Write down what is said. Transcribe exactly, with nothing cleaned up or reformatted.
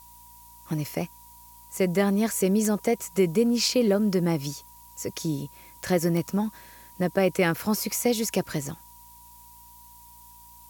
En effet, cette dernière s'est mise en tête de dénicher l'homme de ma vie, ce qui, très honnêtement, n'a pas été un franc succès jusqu'à présent.